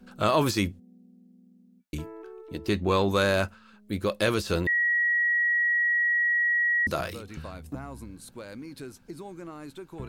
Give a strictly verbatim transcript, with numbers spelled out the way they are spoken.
Uh, obviously, it did well there. We got Everton. Day. thirty-five thousand square meters is organized according